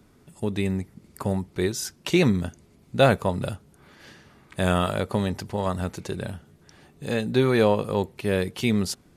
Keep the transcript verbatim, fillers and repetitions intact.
och din kompis Kim. Där kom det. Uh, jag kommer inte på vad han hette tidigare. Uh, du och jag och uh, Kims